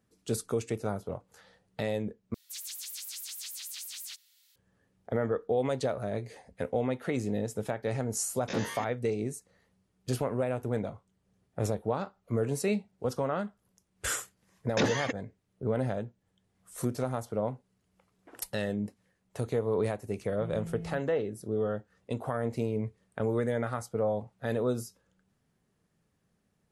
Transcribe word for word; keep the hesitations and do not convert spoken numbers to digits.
just go straight to the hospital. And I remember all my jet lag and all my craziness, the fact that I haven't slept in five days, just went right out the window. I was like, what? Emergency? What's going on? Now what did happen? We went ahead, flew to the hospital, and took care of what we had to take care of. And for ten days, we were in quarantine, and we were there in the hospital. And it was,